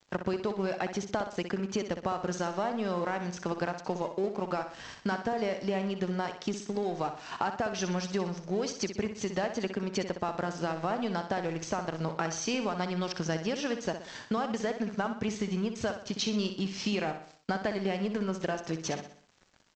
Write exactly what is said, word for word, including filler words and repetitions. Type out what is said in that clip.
по итоговой аттестации Комитета по образованию Раменского городского округа Наталья Леонидовна Кислова. А также мы ждем в гости председателя Комитета по образованию Наталью Александровну Асееву. Она немножко задерживается, но обязательно к нам присоединится в течение эфира. Наталья Леонидовна, здравствуйте.